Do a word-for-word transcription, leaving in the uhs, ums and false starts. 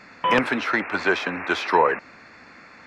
Infantry position destroyed.